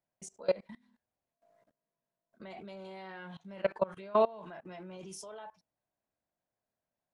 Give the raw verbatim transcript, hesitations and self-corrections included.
después me, me, me recorrió, me, me, me erizó la